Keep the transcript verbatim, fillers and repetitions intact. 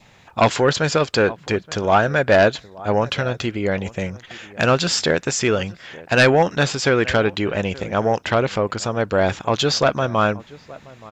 I'll force myself to, to, to lie in my bed, I won't turn on T V or anything, and I'll just stare at the ceiling, and I won't necessarily try to do anything. I won't try to focus on my breath. I'll just let my mind